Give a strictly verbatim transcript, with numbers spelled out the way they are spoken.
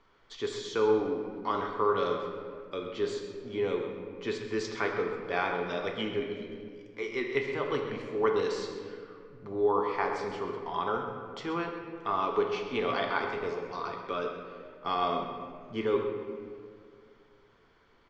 It's just so unheard of, of just, you know, just this type of battle that, like, you know, it, it felt like before this war had some sort of honor to it, uh, which, you know, I, I think is a lie, but, um, you know,